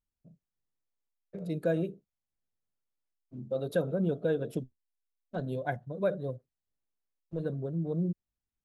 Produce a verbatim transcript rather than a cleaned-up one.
trên cây ấy. Và tôi trồng rất nhiều cây và chụp rất là nhiều ảnh mẫu bệnh rồi. Bây giờ muốn muốn